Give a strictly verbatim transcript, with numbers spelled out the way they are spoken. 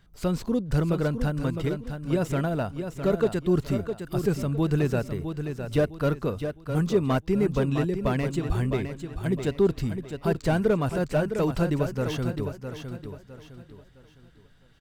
संस्कृत धर्मग्रंथांमध्ये या सणाला कर्क चतुर्थी असे संबोधले जाते, ज्यात कर्क म्हणजे मातीने बनलेले पाण्याचे भांडे आणि चतुर्थी हा चांद्र मासाचा चौथा दिवस दर्शवितो।